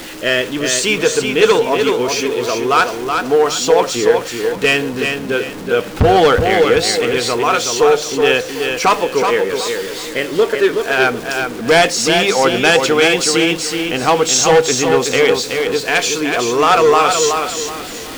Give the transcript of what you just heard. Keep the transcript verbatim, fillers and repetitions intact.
And you will see that the middle of the ocean is a lot more saltier than the, the, the polar areas, and there's a lot of salt in the tropical areas. And look at the um, Red Sea or the Mediterranean Sea and how much salt is in those areas. There's actually a lot, a lot of